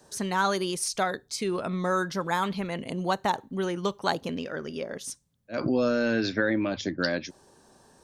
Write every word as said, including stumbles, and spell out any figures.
personalities start to emerge around him and, and what that really looked like in the early years? That was very much a gradual